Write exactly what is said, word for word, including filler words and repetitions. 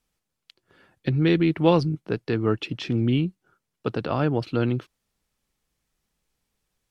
And maybe it wasn't that they were teaching me, but that I was learning